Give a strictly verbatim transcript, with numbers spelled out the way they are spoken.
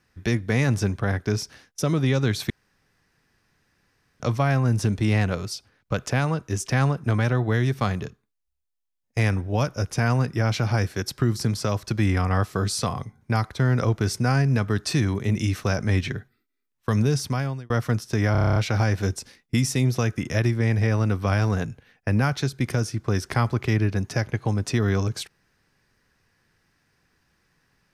big bands in practice, some of the others feature of violins and pianos, but talent is talent no matter where you find it. And what a talent Jascha Heifetz proves himself to be on our first song, Nocturne Opus nine, number two in E-flat major. From this, my only reference to Jascha Heifetz, he seems like the Eddie Van Halen of violin, and not just because he plays complicated and technical material extremely